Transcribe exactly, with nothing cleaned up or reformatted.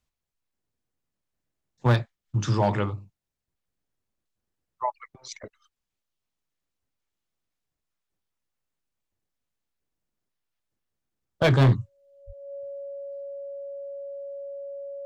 Ouais, ou toujours en club. Ouais, quand même.